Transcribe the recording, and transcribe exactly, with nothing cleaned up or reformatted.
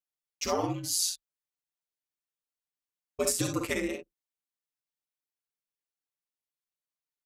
drums. Let's duplicate it.